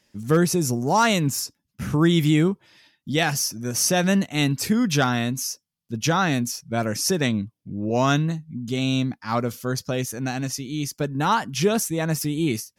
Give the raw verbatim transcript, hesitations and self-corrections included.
versus Lions preview. Yes, the seven and two Giants, the Giants that are sitting one game out of first place in the N F C East, but not just the N F C East.